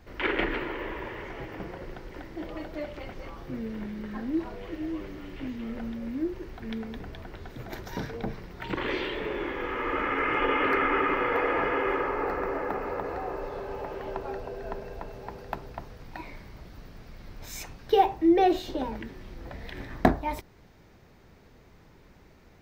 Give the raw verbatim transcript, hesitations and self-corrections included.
Skip mission. Yes.